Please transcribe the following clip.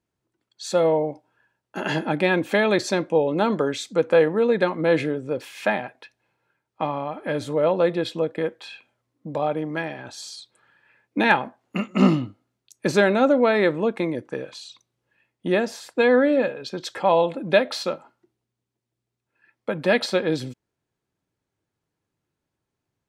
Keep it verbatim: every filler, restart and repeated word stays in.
So again, fairly simple numbers, but they really don't measure the fat uh, as well. They just look at body mass. Now, is there another way of looking at this? Yes, there is. It's called DEXA. But DEXA is